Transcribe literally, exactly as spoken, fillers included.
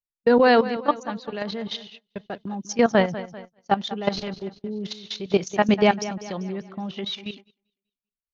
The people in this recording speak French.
Euh, ouais, au départ, ça me soulageait, je ne vais pas te mentir, euh, ça me soulageait beaucoup. J'ai des- ça m'aidait à me sentir mieux quand je suis